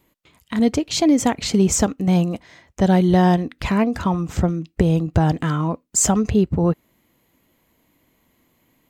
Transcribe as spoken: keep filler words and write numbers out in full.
And addiction is actually something that I learned can come from being burnt out. Some people